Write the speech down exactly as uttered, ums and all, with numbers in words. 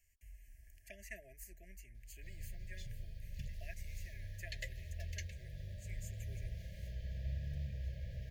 张宪文自宫颈，直隶松江府华亭县人，匠职，明朝政治人物、进士出身。